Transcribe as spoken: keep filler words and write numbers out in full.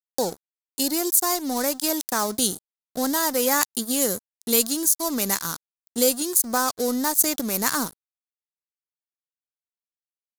ᱤᱨᱟᱹᱞ ᱥᱟᱭ ᱢᱚᱬᱮ ᱜᱮᱞ ᱠᱟᱹᱣᱰᱤ ᱚᱱᱟ ᱨᱮᱭᱟᱜ ᱤᱭᱟᱹ ᱞᱮᱜᱤᱝᱥ ᱦᱚᱸ ᱢᱮᱱᱟᱜᱼᱟ᱾ ᱞᱮᱜᱤᱝᱥ ᱵᱟ ᱳᱲᱱᱟ ᱥᱮᱴ ᱢᱮᱱᱟᱜᱼᱟ?